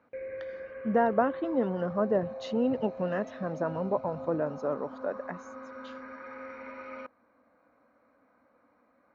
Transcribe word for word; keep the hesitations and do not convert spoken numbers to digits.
در برخی نمونه‌ها در چین، عفونت همزمان با آنفولانزا رخ داده است.